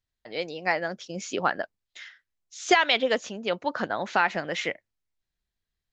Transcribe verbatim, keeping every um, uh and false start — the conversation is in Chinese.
感觉你应该能挺喜欢的。下面这个情景不可能发生的是，